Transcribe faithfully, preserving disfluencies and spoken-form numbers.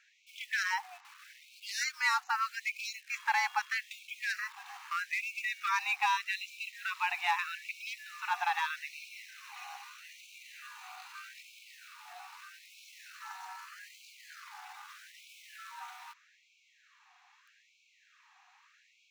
मैं आप सबको देखिए किस तरह ये पत्थर टूट चुका है और धीरे धीरे पानी का जल स्तर पूरा बढ़ गया है और कितनी खूबसूरत नजारा देखिए।